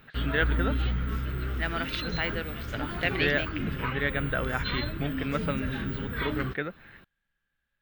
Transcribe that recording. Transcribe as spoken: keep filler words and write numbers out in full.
اسكندريه قبل كده؟ لا ما رحتش بس عايزه اروح الصراحه. بتعمل ايه هناك؟ اسكندريه جامده قوي، هحكي لك. ممكن مثلا نظبط بروجرام كده